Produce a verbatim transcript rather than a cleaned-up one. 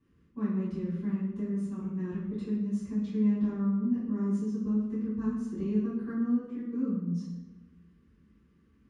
Why, my dear friend, there is not a matter between this country and our own that rises above the capacity of a colonel of dragoons.